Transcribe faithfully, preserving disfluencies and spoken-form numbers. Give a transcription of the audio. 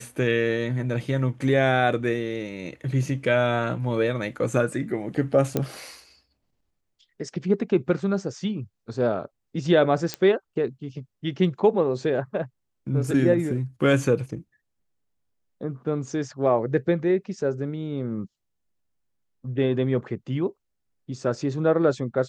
este, energía nuclear, de física moderna y cosas así, como qué pasó. Es que fíjate que hay personas así, o sea, y si además es fea, qué, qué, qué- qué incómodo, o sea, Mm, no sería. Sí, sí, puede ser, sí. Entonces, wow, depende quizás de mi, de, de mi objetivo. Quizás si es una relación